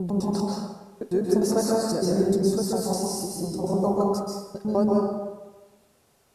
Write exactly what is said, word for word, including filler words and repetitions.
de soixante, soixante-six,